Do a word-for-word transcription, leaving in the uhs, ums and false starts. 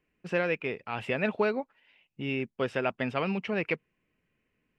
era de que hacían el juego y pues se la pensaban mucho de qué